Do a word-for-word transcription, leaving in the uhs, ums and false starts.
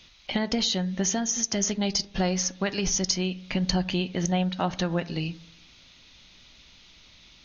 In addition, the census-designated place, Whitley City, Kentucky, is named after Whitley.